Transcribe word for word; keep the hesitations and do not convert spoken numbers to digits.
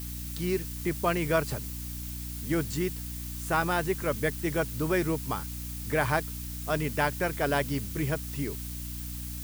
किर टिप्पणी गर्छन्, यो जित सामाजिक र व्यक्तिगत दुवै रूपमा ग्राहक अनि डाक्टरका लागि बृहत् थियो।